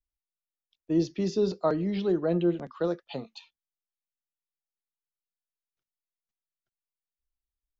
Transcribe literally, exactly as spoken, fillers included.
These pieces are usually rendered in acrylic paint.